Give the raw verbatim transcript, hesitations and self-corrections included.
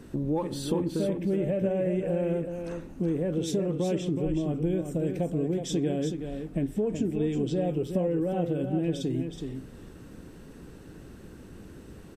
What sorts of... In fact, we had a uh, we had a celebration for my birthday a couple of weeks ago, and fortunately it was out at Wharirata at Massey.